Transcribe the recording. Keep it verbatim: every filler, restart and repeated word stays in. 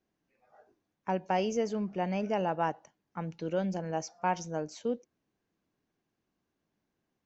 El país és un planell elevat, amb turons en les parts del sud i est.